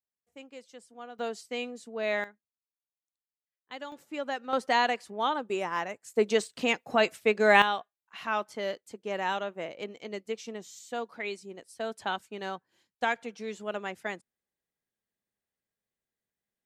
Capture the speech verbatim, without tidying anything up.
think it's just one of those things where I don't feel that most addicts want to be addicts. They just can't quite figure out how to, to get out of it. And, and addiction is so crazy and it's so tough. You know, Doctor Drew's one of my friends.